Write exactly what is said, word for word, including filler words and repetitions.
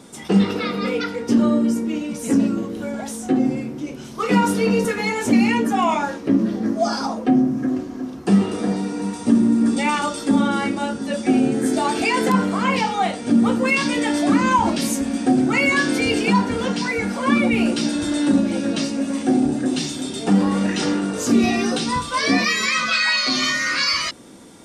Make your toes be super sneaky. Look how sneaky Savannah's hands are. Whoa. Now climb up the beanstalk. Hands up high, Evelyn. Look way up in the clouds. Way up, Gigi. You have to look where you're climbing. One, two,